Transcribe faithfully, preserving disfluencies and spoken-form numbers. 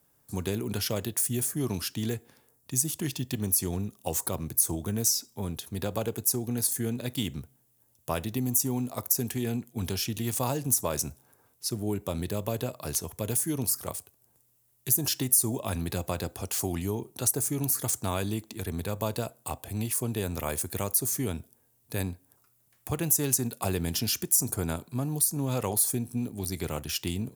Das Modell unterscheidet vier Führungsstile, die sich durch die Dimensionen aufgabenbezogenes und mitarbeiterbezogenes Führen ergeben. Beide Dimensionen akzentuieren unterschiedliche Verhaltensweisen, sowohl beim Mitarbeiter als auch bei der Führungskraft. Es entsteht so ein Mitarbeiterportfolio, das der Führungskraft nahelegt, ihre Mitarbeiter abhängig von deren Reifegrad zu führen. Denn potenziell sind alle Menschen Spitzenkönner, man muss nur herausfinden, wo sie gerade stehen